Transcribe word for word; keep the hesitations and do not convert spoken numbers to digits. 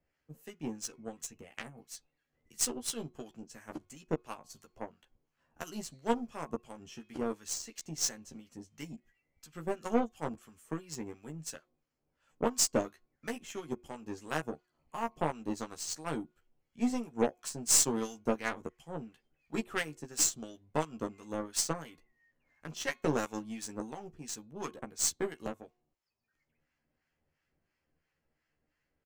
amphibians that want to get out. It's also important to have deeper parts of the pond. At least one part of the pond should be over sixty centimeters deep to prevent the whole pond from freezing in winter. Once dug, make sure your pond is level. Our pond is on a slope. Using rocks and soil dug out of the pond, we created a small bund on the lower side, and check the level using a long piece of wood and a spirit level.